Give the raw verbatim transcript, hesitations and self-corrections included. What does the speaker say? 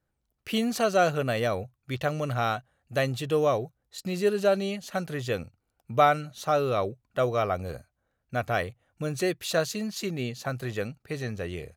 फिन साजा होनायाव बिथांमोनहा दाइनजिद' आव स्निजि रोजा नि सान्थ्रिजों बान चाओआव दावगा लाङो, नाथाय मोनसे फिसासिन चीनी सान्थ्रिजों फेजेनजायो।